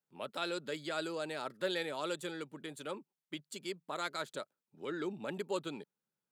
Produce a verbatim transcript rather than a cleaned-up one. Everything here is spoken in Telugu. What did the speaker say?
మతాలు, దెయ్యాలు అనే అర్థంలేని ఆలోచనలు పుట్టించడం పిచ్చికి పరాకాష్ట. వొళ్ళు మండిపోతుంది.